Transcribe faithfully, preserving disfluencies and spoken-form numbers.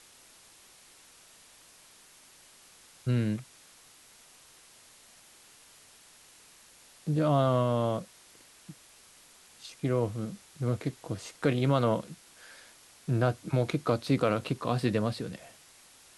うん。じゃあ、いちキロオフ。でも結構しっかり今の、な、もう結構暑いから結構汗出ますよね。